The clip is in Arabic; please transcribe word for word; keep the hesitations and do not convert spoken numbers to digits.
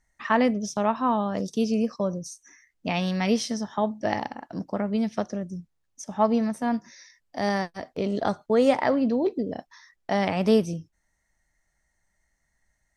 حالت بصراحة الكيجي دي خالص. يعني ماليش صحاب آه، مقربين الفترة دي. صحابي مثلا آه، الأقوياء قوي دول آه، إعدادي.